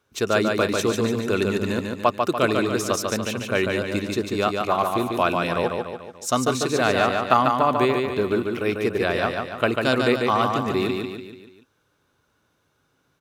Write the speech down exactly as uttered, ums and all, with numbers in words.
ായി പരിശോധനയിൽ തെളിഞ്ഞതിന് പത്ത് കളികളുടെ സസ്പെൻഷൻ കഴിഞ്ഞ് തിരിച്ചെത്തിയ Rafale Palmeiro സന്ദർശകരായ Tampa bay devil റേയ്ക്കെതിരായ കളിക്കാരുടെ ആദ്യ നിരയിൽ